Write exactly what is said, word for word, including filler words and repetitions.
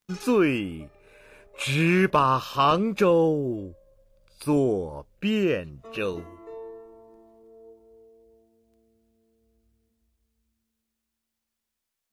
醉，只把杭州作汴州。